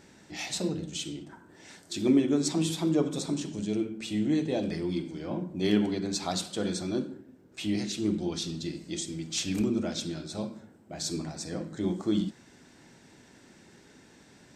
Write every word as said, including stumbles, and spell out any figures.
해석을 해주십니다. 지금 읽은 삼십삼 절부터 삼십구 절은 비유에 대한 내용이고요. 내일 보게 될 사십 절에서는 비유의 핵심이 무엇인지 예수님이 질문을 하시면서 말씀을 하세요. 그리고 그